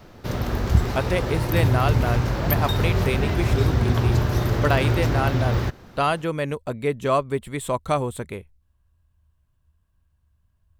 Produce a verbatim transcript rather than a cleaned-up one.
ਅਤੇ ਇਸ ਦੇ ਨਾਲ ਨਾਲ ਮੈਂ ਆਪਣੀ ਟ੍ਰੇਨਿੰਗ ਵੀ ਸ਼ੁਰੂ ਕੀਤੀ, ਪੜ੍ਹਾਈ ਦੇ ਨਾਲ ਨਾਲ, ਤਾਂ ਜੋ ਮੈਨੂੰ ਅੱਗੇ ਜੌਬ ਵਿੱਚ ਵੀ ਸੌਖਾ ਹੋ ਸਕੇ।